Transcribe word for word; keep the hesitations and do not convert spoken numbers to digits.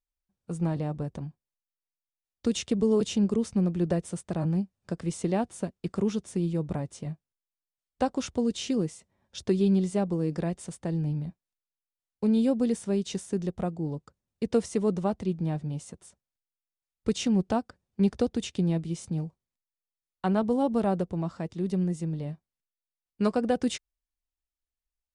знали об этом. Тучке было очень грустно наблюдать со стороны, как веселятся и кружатся ее братья. Так уж получилось, что ей нельзя было играть с остальными. У нее были свои часы для прогулок, и то всего два-три дня в месяц. Почему так, никто Тучке не объяснил. Она была бы рада помахать людям на земле. Но когда Тучка